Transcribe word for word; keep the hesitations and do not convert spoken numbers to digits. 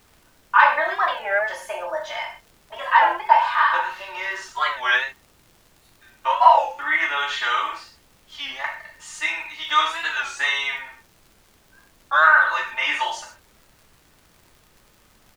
I really want to hear him just say legit. Because I don't think I have. But the thing is, like, with all three of those shows, he sing he goes into the same, er, like, nasal